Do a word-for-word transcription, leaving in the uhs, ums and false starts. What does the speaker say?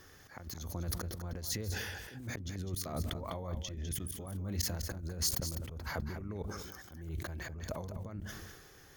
ሓንቲ ዝኾነት ከተማ ደሴ ሕጂ ዘውፅኣቶ ኣዋጅ ህጹጽዋን መሊሳት ከም ዘስተመልቶ ተሓቢሩሉ ኣሜሪካን ሕብረት ኣውሮፓን